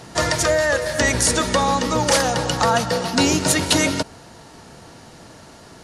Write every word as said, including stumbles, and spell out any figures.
Fixed upon the web, I need to kick